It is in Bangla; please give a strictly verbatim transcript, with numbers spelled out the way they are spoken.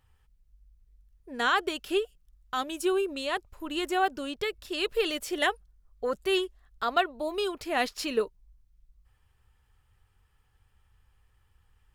না দেখেই আমি যে ওই মেয়াদ ফুরিয়ে যাওয়া দইটা খেয়ে ফেলেছিলাম, ওতেই আমার বমি উঠে আসছিল।